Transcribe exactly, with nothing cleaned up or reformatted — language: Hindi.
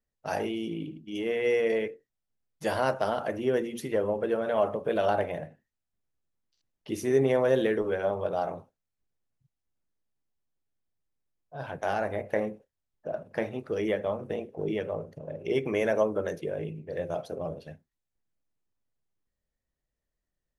भाई ये जहां तहाँ अजीब अजीब सी जगहों पे जो मैंने ऑटो पे लगा रखे हैं, किसी दिन ये मुझे लेट हुएगा, मैं बता रहा हूँ। हटा रखे हैं कहीं, कहीं कोई अकाउंट, कहीं कोई अकाउंट, एक मेन अकाउंट होना चाहिए भाई मेरे हिसाब से तो हमेशा।